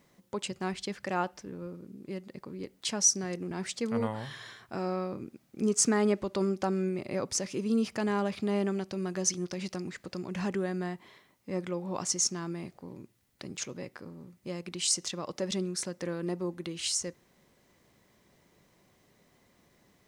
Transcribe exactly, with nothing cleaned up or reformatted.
počet návštěvkrát, je, jako je čas na jednu návštěvu. Ano. Uh, nicméně potom tam je obsah i v jiných kanálech, nejenom na tom magazínu, takže tam už potom odhadujeme, jak dlouho asi s námi jako ten člověk je, když si třeba otevře newsletter, nebo když se